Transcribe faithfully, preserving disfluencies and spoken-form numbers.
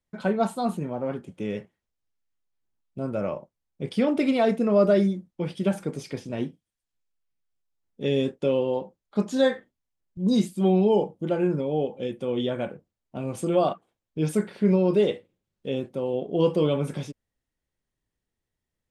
会話スタンスにも表れてて、なんだろう。基本的に相手の話題を引き出すことしかしない。えっと、こちらに質問を振られるのを、えっと、嫌がる。あの、それは予測不能で、えっと、応答が難しい。